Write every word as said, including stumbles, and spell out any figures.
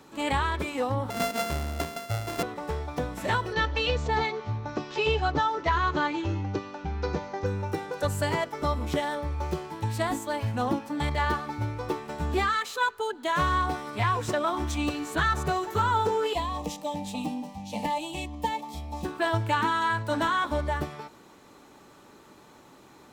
радіо. Зробна пісень, чого dávají, to se bohužel přeslechnout nedá. Já šlapu dál, já už se loučím s láskou tvou, já už končím, že hrají teď velká to náhoda.